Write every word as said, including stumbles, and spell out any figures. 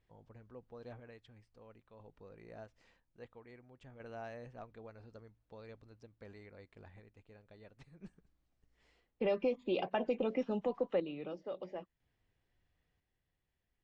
Como por ejemplo podrías ver hechos históricos o podrías descubrir muchas verdades, aunque bueno, eso también podría ponerte en peligro y que las élites quieran callarte. Creo que sí, aparte creo que es un poco peligroso, o sea,